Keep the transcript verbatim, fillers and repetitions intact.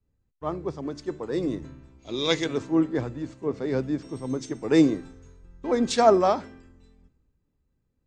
कुरान को समझ के पढ़ेंगे, अल्लाह के रसूल की हदीस को, सही हदीस को समझ के पढ़ेंगे, तो इंशाअल्लाह